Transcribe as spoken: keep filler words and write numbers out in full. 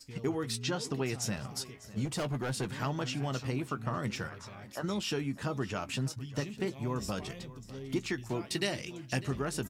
It works just the way it sounds. You tell Progressive how much you want to pay for car insurance, and they'll show you coverage options that fit your budget. Get your quote today at progressive